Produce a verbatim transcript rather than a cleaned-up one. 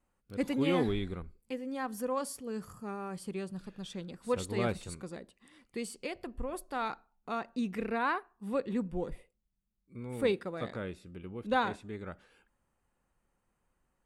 Это, это хуёвая игра. Это не о взрослых а, серьезных отношениях. Вот Согласен. Что я хочу сказать. То есть это просто а, игра в любовь. Ну, фейковая. Такая себе любовь, да. Такая себе игра.